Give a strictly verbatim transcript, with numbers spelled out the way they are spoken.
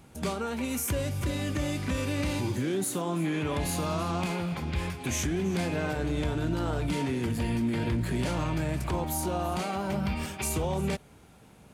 Bana hissettirdikleri bugün son gün olsa, düşünmeden yanına gelirdim. Yarın kıyamet kopsa son